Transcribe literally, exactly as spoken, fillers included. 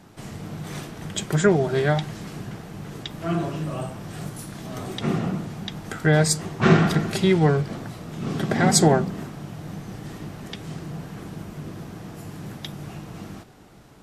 这不是我的呀。Press the keyword, the password.